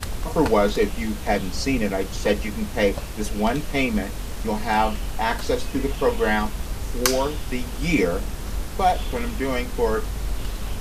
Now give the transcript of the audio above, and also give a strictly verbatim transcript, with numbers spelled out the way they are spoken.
offer was, if you hadn't seen it, I said you can pay this one payment. You'll have access to the program for the year. But what I'm doing for